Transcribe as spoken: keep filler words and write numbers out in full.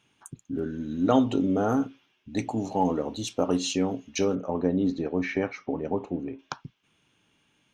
Le lendemain, découvrant leur disparition, John organise des recherches pour les retrouver.